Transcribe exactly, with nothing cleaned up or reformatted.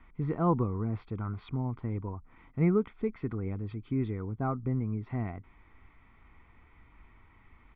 His elbow rested on a small table, and he looked fixedly at his accuser without bending his head.